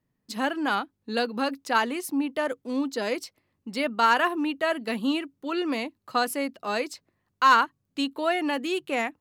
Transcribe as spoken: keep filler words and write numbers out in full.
झरना लगभग चालीस मीटर ऊँच अछि जे बारह मीटर गहीँर पुलमे खसैत अछि आ तीकोय नदीकेँ